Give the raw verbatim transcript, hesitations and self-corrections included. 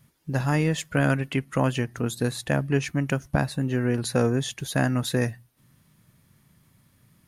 The highest priority project was the establishment of passenger rail service to San Jose.